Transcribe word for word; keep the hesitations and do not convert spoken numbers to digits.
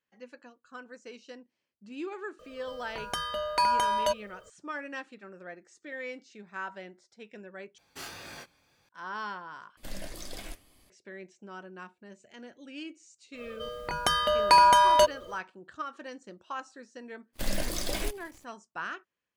difficult conversation. Do you ever feel like, you know, maybe you're not smart enough, you don't have the right experience, you haven't taken the right ah experience, not enoughness, and it leads to feeling incompetent, lacking confidence, imposter syndrome, holding ourselves back?